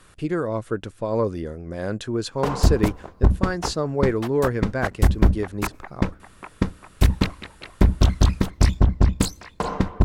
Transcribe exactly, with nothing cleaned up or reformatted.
Peter offered to follow the young man to his home city and find some way to lure him back into McGivney's power.